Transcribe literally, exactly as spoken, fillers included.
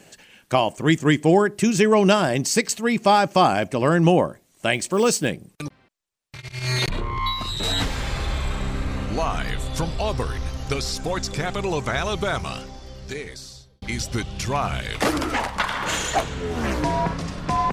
Call three three four, two zero nine, six three five five to learn more. Thanks for listening. Live from Auburn, the sports capital of Alabama, this is The Drive.